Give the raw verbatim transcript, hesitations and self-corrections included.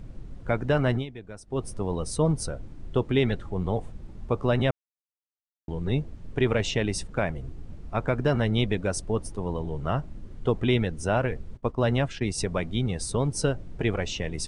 Когда на небе господствовало солнце, то племя тхунов, поклонявшись луны, превращались в камень. А когда на небе господствовала луна, то племя Дзары, поклонявшиеся богине солнца, превращались